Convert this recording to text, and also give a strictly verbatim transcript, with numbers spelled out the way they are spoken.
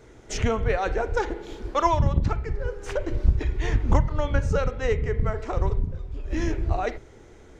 मुश्किलों पे आ जाता है, रो रो थक जाता है, घुटनों में सर दे के बैठा रोता है। आज